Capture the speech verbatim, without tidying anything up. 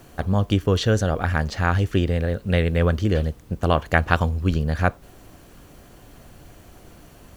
อัดมอบกิฟต์วอเชอร์สำหรับอาหารเช้าให้ฟรีในในในวันที่เหลือในตลอดการพักของคุณผู้หญิงนะครับ